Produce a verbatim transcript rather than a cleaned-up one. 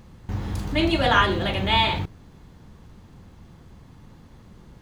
ไม่มีเวลาหรืออะไรกันแน่